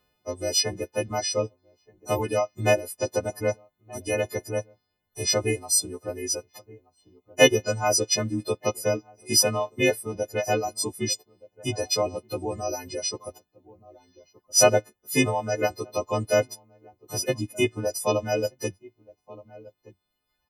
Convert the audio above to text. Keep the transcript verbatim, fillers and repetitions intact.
versenget egymással, ahogy a merev tetemekre, a gyerekekre és a vénasszonyokra nézett. Egyetlen házat sem gyújtottak fel, hiszen a mérföldekre ellátszó füst ide csalhatta volna a lándzsásokat. Sebek finoman megrántotta a kantárt, az egyik épület fala mellett egy